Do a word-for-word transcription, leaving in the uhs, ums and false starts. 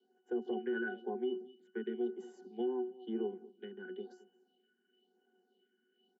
So from there lah, for me, Spider-Man is more hero than others.